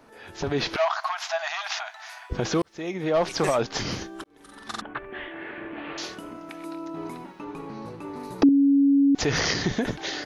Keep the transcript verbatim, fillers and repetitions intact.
So, ich brauche kurz deine Hilfe. Versuch sie irgendwie aufzuhalten.